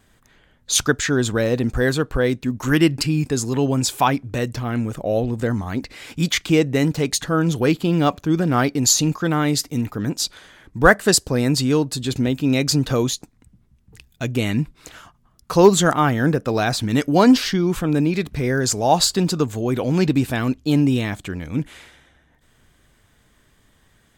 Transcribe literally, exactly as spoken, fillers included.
Scripture is read and prayers are prayed through gritted teeth as little ones fight bedtime with all of their might. Each kid then takes turns waking up through the night in synchronized increments. Breakfast plans yield to just making eggs and toast again. Clothes are ironed at the last minute. One shoe from the needed pair is lost into the void only to be found in the afternoon.